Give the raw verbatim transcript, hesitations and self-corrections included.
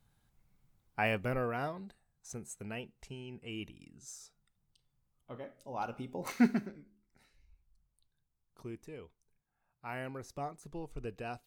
I have been around since the nineteen eighties. Okay, a lot of people. Clue two. I am responsible for the death